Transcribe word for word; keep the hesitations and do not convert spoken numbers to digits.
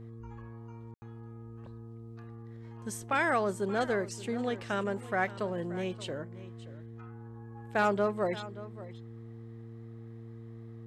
The spiral is another extremely common fractal in nature, found over a